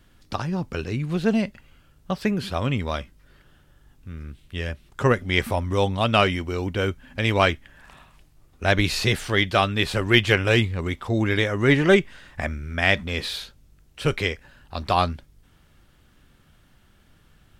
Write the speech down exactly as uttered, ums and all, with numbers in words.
Day, I believe, wasn't it? I think so, anyway. Hmm, yeah, correct me if I'm wrong. I know you will do. Anyway, Labi Siffre done this originally, recorded it originally, and Madness took it and done